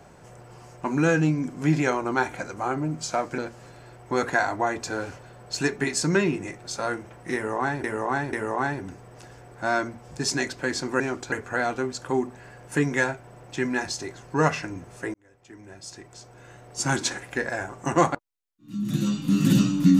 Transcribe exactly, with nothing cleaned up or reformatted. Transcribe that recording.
I'm learning video on a Mac at the moment, so I'm going to work out a way to slip bits of me in it. So here I am, here I am, here I am. Um, this next piece I'm very, very proud of. It's called Finger Gymnastics, Russian Finger Gymnastics. So check it out. All right.